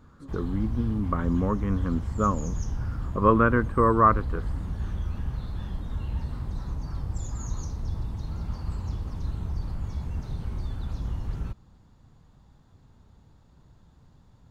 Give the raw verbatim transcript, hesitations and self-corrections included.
The reading by Morgan himself of a letter to Herodotus.